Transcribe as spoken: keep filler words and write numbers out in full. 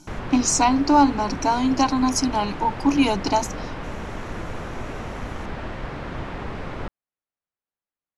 El salto al mercado internacional ocurrió tras